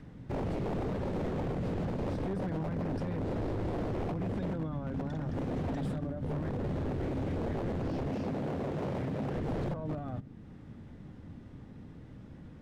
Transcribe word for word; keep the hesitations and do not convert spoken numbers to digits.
Excuse me, we're making a tape. What do you think about Atlanta? Can you sum it up for me? It's called, uh...